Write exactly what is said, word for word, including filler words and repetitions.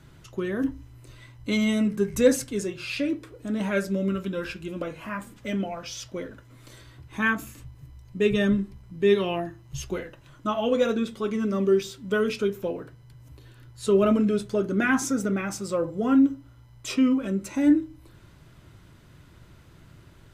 squared. And the disk is a shape, and it has moment of inertia given by half mr squared. Half big M, big R squared. Now all we got to do is plug in the numbers, very straightforward. So what I'm going to do is plug the masses. The masses are one, two, and ten.